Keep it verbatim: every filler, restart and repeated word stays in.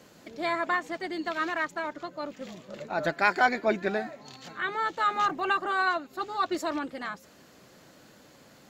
ठेहबा सेते दिन तक हम रास्ता अटक करूथबो। अच्छा काका के कहितले हम तो हमर ब्लॉक रो सब ऑफिसर मन के नास